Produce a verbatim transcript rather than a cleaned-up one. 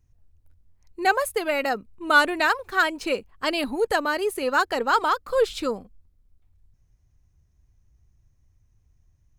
નમસ્તે મેડમ, મારું નામ ખાન છે અને હું તમારી સેવા કરવામાં ખુશ છું.